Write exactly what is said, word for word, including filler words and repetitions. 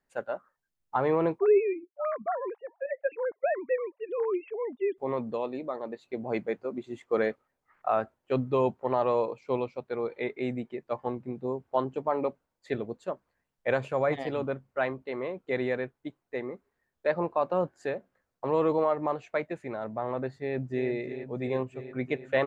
সমস্যাটা আমি মনে করি কোনো দলই বাংলাদেশকে ভয় পাইতো, বিশেষ করে আহ চোদ্দ পনেরো ষোলো সতেরো এই দিকে। তখন কিন্তু পঞ্চপাণ্ডব ছিল, বুঝছো, এরা সবাই হ্যাঁ ছিল হ্যাঁ ওদের প্রাইম টাইমে, ক্যারিয়ারের পিক টাইমে। তো এখন কথা হচ্ছে আমরা ওরকম আর মানুষ পাইতেছি না। আর বাংলাদেশে যে অধিকাংশ ক্রিকেট ফ্যান